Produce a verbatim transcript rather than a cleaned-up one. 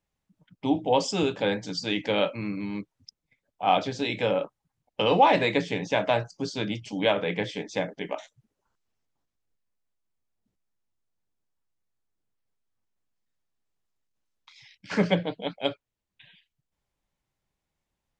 读博士可能只是一个嗯啊，就是一个额外的一个选项，但不是你主要的一个选项，对吧？